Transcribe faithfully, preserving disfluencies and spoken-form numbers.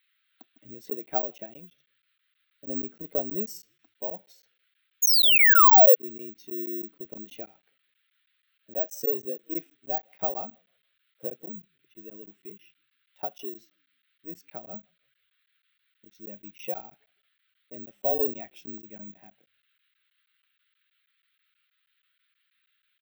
and you'll see the color changed. And then we click on this box, and we need to click on the shark. And that says that if that color, purple, which is our little fish, touches this color, which is our big shark, then the following actions are going to happen.